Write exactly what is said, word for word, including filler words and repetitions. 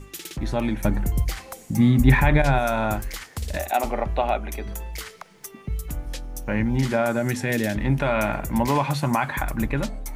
يصلي الفجر. دي دي حاجة انا جربتها قبل كده، فاهمني؟ ده ده مثال يعني. انت الموضوع ده حصل معاك قبل كده؟